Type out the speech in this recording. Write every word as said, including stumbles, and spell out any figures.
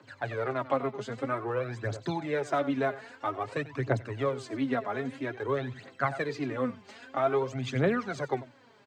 Ayudaron a párrocos en zonas rurales de Asturias, Ávila, Albacete, Castellón, Sevilla, Valencia, Teruel, Cáceres y León. A los misioneros les acompañaron